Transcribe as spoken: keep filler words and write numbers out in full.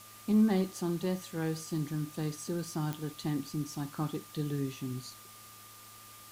Inmates on death row syndrome face suicidal attempts and psychotic delusions.